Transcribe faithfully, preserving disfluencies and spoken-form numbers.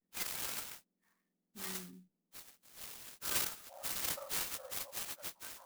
Hmm.